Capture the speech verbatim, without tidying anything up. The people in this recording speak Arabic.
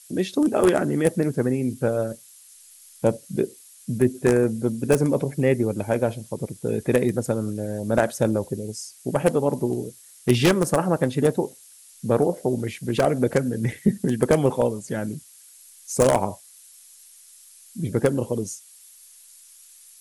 مش طويل قوي يعني مية واتنين وتمانين. ف ف ب- بت... ب... لازم بقى تروح نادي ولا حاجة عشان خاطر ت- تلاقي مثلا ملاعب سلة وكده. بس وبحب برضو الجيم صراحة، ما كانش ليا تقل، بروح ومش مش عارف بكمل مش بكمل خالص يعني الصراحة، مش بكمل خالص.